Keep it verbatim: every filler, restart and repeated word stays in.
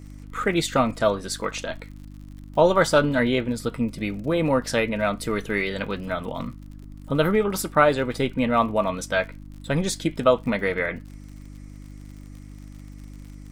pretty strong tell he's a Scorch deck. All of our sudden, our Yaevinn is looking to be way more exciting in round two or three than it would in round one. He'll never be able to surprise or overtake me in round one on this deck, so I can just keep developing my graveyard.